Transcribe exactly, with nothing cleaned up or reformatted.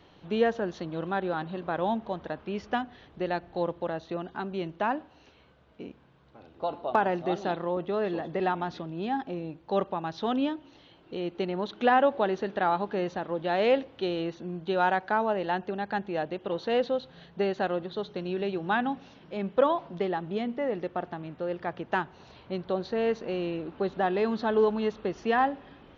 días al señor Mario Ángel Barón, contratista de la Corporación Ambiental eh, para el desarrollo de la, de la Amazonía, eh, Corpo Amazonia. Eh, tenemos claro cuál es el trabajo que desarrolla él, que es llevar a cabo adelante una cantidad de procesos de desarrollo sostenible y humano en pro del ambiente del departamento del Caquetá. Entonces, eh, pues darle un saludo muy especial